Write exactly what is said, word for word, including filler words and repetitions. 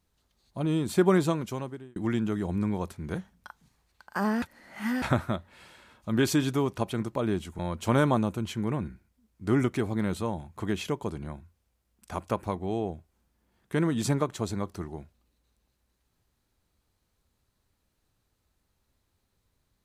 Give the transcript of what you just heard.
아니 세 번 이상 전화벨이 울린 적이 없는 것 같은데? 아, 아. 메시지도 답장도 빨리 해주고 어, 전에 만났던 친구는 늘 늦게 확인해서 그게 싫었거든요. 답답하고 괜히 뭐 이 생각 저 생각 들고